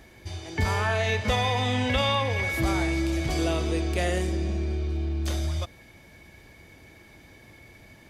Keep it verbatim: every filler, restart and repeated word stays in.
And I don't know if I can love again.